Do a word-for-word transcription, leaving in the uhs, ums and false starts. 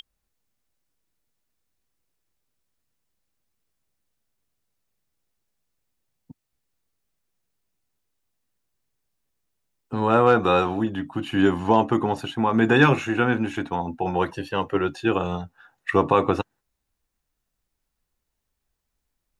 Ouais, ouais, bah oui, du coup, tu vois un peu comment c'est chez moi. Mais d'ailleurs, je suis jamais venu chez toi, hein, pour me rectifier un peu le tir. euh, je vois pas à quoi ça.